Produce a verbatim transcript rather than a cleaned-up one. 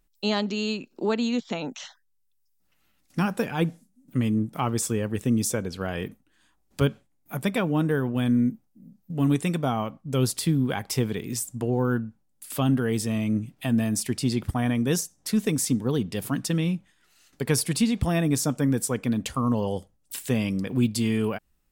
Andy, what do you think? Not that I, I mean, obviously everything you said is right, but I think I wonder when, when we think about those two activities, board fundraising and then strategic planning, these two things seem really different to me, because strategic planning is something that's like an internal thing that we do